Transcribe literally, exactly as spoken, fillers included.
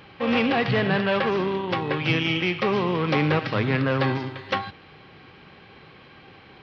ನಿನ್ನ ಜನನವು ಎಲ್ಲಿಗೋ ನಿನ್ನ ಪಯಣವು